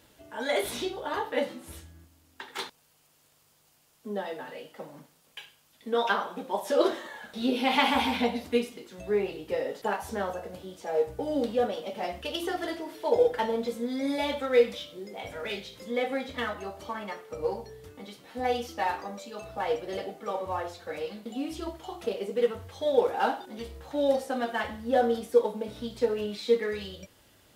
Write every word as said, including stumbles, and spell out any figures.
And let's see what happens. No, Maddie, come on. Not out of the bottle. Yes, this looks really good. That smells like a mojito. Oh, yummy. Okay, get yourself a little fork and then just leverage, leverage, leverage out your pineapple and just place that onto your plate with a little blob of ice cream. Use your pocket as a bit of a pourer and just pour some of that yummy sort of mojito-y, sugary